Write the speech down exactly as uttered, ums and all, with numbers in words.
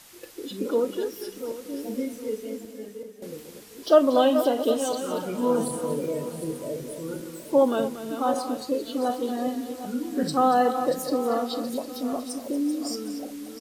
Isn't it gorgeous? John Malone's our guest. Former high school teacher, lovely man, retired but still writing lots and lots of things.